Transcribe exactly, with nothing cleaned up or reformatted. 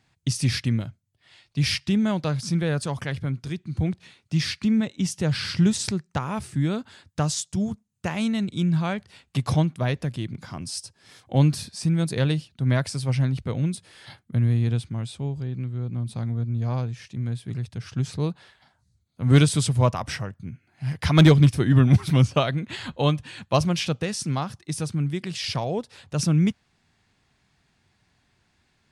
ist die Stimme. Die Stimme, und da sind wir jetzt auch gleich beim dritten Punkt, die Stimme ist der Schlüssel dafür, dass du deinen Inhalt gekonnt weitergeben kannst. Und sind wir uns ehrlich, du merkst das wahrscheinlich bei uns, wenn wir jedes Mal so reden würden und sagen würden, ja, die Stimme ist wirklich der Schlüssel, dann würdest du sofort abschalten. Kann man dir auch nicht verübeln, muss man sagen. Und was man stattdessen macht, ist, dass man wirklich schaut, dass man mit